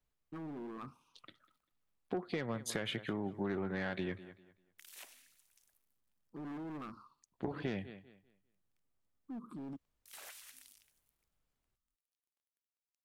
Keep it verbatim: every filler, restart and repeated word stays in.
no Lula. Por que, mano, você acha que o gorila ganharia? O Lula. Por quê? Por quê?